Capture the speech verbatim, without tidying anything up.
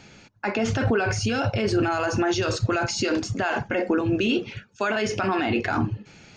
Aquesta col·lecció és una de les majors col·leccions d'art precolombí fora d'Hispanoamèrica.